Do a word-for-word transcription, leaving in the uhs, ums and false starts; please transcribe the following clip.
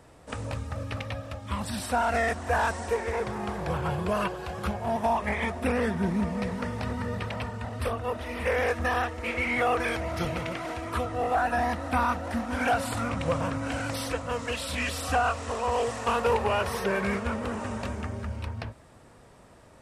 外された電話は凍えてる途切れない夜と壊れたグラスは寂しさを惑わせる